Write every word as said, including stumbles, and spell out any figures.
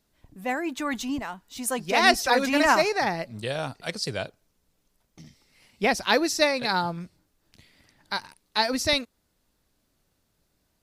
Very Georgina. She's like, yes, I was going to say that. Yeah, I can see that. Yes, I was saying, um, I, I was saying